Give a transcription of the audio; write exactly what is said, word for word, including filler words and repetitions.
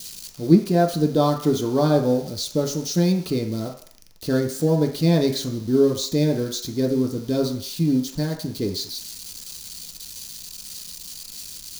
A week after the doctor's arrival, a special train came up, carrying four mechanics from the Bureau of Standards together with a dozen huge packing cases.